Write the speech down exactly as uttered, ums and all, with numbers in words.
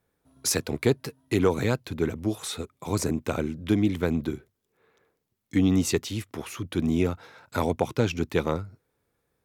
Cette enquête est lauréate de la bourse Rosenthal deux mille vingt-deux, une initiative pour soutenir un reportage de terrain